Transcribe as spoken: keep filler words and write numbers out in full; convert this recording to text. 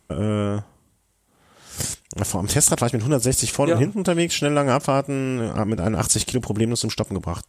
äh, vor am Testrad war ich mit hundertsechzig vorne ja. und hinten unterwegs, schnell lange Abfahrten, mit einundachtzig Kilo problemlos zum Stoppen gebracht.